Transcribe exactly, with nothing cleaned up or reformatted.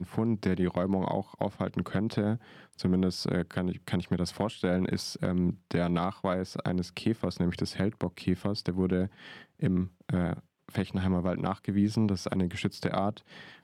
Fund, der die Räumung auch aufhalten könnte, zumindest äh, kann, ich, kann ich mir das vorstellen, ist ähm, der Nachweis eines Käfers, nämlich des Heldbockkäfers. Der wurde im äh, Fechenheimer Wald nachgewiesen. Das ist eine geschützte Art.